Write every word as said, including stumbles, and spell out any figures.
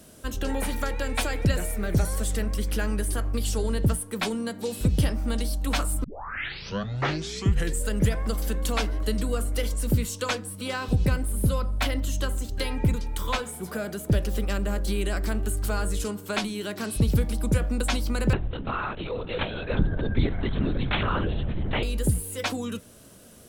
Dann muss ich weiter in Zeit lassen. Dass mal was verständlich klang, das hat mich schon etwas gewundert. Wofür kennt man dich? Du hast... Hältst dein Rap noch für toll, denn du hast echt zu viel Stolz. Die Arroganz ist so authentisch, dass ich denke, du trollst. Luca, das Battle fing an, da hat jeder erkannt, bist quasi schon Verlierer. Kannst nicht wirklich gut rappen, bist nicht mal der beste Radio der Liga. Probierst dich musikalisch. Ey, das ist ja cool, du...